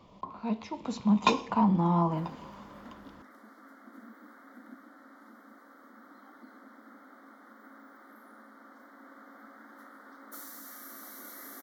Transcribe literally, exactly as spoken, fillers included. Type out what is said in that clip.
Хочу посмотреть каналы.